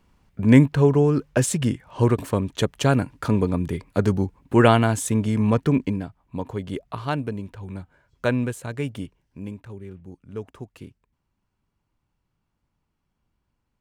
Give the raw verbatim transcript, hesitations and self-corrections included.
ꯅꯤꯡꯊꯧꯔꯣꯜ ꯑꯁꯤꯒꯤ ꯍꯧꯔꯛꯐꯝ ꯆꯞꯆꯥꯅ ꯈꯪꯕ ꯉꯝꯗꯦ꯫ ꯑꯗꯨꯕꯨ ꯄꯨꯔꯥꯅꯥꯁꯤꯡꯒꯤ ꯃꯇꯨꯡ ꯏꯟꯅ ꯃꯈꯣꯏꯒꯤ ꯑꯍꯥꯟꯕ ꯅꯤꯡꯊꯧꯅ ꯀꯥꯟꯕ ꯁꯥꯒꯩꯒꯤ ꯅꯤꯡꯊꯧꯔꯦꯜꯕꯨ ꯂꯧꯊꯣꯛꯈꯤ꯫